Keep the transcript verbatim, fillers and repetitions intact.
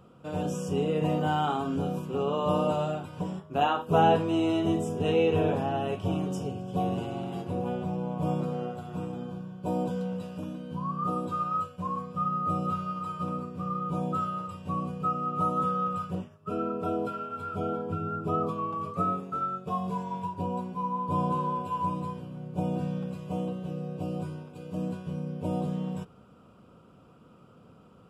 Sitting on the floor, about five minutes later, I can't take it anymore.